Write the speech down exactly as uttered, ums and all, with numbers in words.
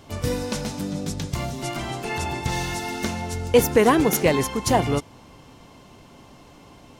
Esperamos que al escucharlo